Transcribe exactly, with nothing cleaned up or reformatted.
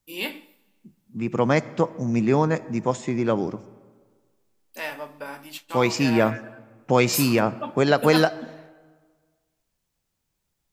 Sì? Vi prometto un milione di posti di lavoro. Eh, vabbè, diciamo che... Poesia, poesia, quella, quella,